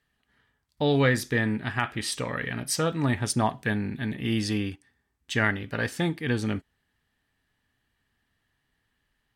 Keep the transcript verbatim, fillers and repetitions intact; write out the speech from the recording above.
always been a happy story, and it certainly has not been an easy journey, but I think it is an